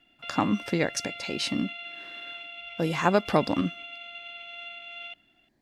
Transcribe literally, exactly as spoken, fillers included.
come for your expectation, or you have a problem.